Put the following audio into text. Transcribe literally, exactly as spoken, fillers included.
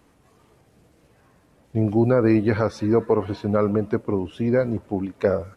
Ninguna de ellas ha sido profesionalmente producida ni publicada.